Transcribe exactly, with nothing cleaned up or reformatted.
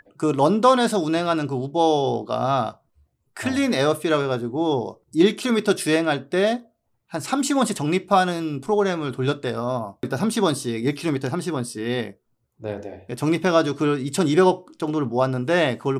그 런던에서 운행하는 그 우버가 클린 에어피라고 해가지고 일 킬로미터 주행할 때 한 삼십 원씩 적립하는 프로그램을 돌렸대요. 일단 삼십 원씩, 일 킬로미터에 삼십 원씩. 네네. 적립해가지고 그 이천이백억 정도를 모았는데 그걸로